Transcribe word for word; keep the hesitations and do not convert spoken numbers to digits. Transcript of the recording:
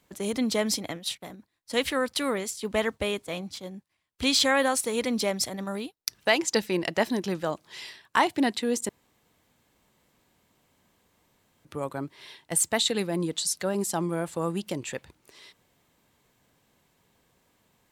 the hidden gems in Amsterdam. So if you're a tourist, you better pay attention. Please share with us the hidden gems, Annemarie. Thanks, Delphine. I definitely will. I've been a tourist in the program, especially when you're just going somewhere for a weekend trip.